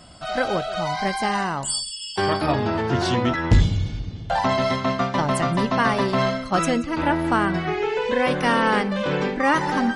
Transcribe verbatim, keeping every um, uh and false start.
พระโอษฐ์ของพระเจ้าพระคำคือชีวิตต่อจากนี้ไปขอเชิญท่านรับฟังรายการพระคำ